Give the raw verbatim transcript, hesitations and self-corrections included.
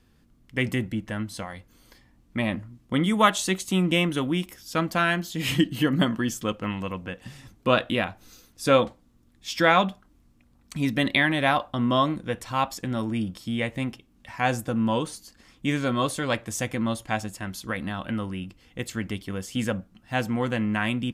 They did beat them, sorry. Man, when you watch sixteen games a week, sometimes your memory's slipping a little bit. But yeah, so Stroud, he's been airing it out among the tops in the league. He, I think, has the most, either the most or like the second most pass attempts right now in the league. It's ridiculous. He's a has more than ninety